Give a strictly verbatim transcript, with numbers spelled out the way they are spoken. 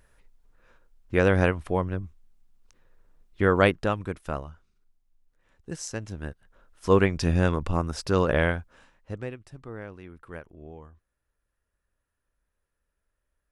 The other had informed him, "You're a right dumb good fella." This sentiment, floating to him upon the still air, had made him temporarily regret war.